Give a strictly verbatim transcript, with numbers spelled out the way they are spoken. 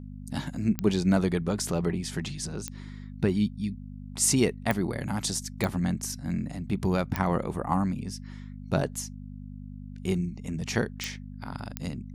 which is another good book, Celebrities for Jesus. But you, you see it everywhere, not just governments and, and people who have power over armies, but in in the church, uh, in